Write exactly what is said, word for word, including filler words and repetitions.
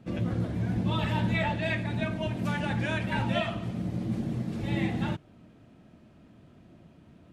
Cadê, cadê? Cadê o povo de Vargem Grande? Cadê?